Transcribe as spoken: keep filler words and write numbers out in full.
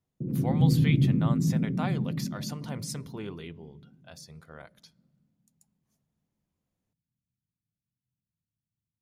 Formal speech and non-standard dialects are sometimes simply labeled as incorrect.